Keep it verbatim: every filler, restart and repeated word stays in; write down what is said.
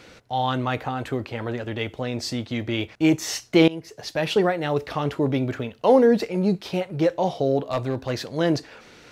on my Contour camera the other day playing C Q B. It stinks, especially right now with Contour being between owners and you can't get a hold of the replacement lens.